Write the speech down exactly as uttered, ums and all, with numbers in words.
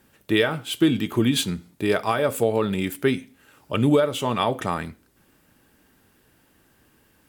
Det er spillet i kulissen, det er ejerforholdene i F B, og nu er der så en afklaring.